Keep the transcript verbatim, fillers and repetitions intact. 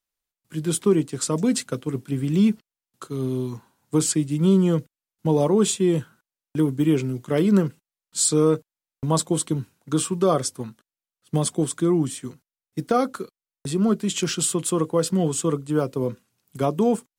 предыстории тех событий, которые привели к воссоединению Малороссии, левобережной Украины с московским государством, с Московской Русью. Итак, зимой тысяча шестьсот сорок восьмого — сорок девятого годов